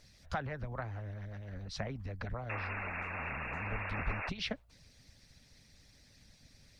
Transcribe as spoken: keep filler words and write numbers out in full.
قال هذا وراه سعيد قراج نور الدين بن تيشة.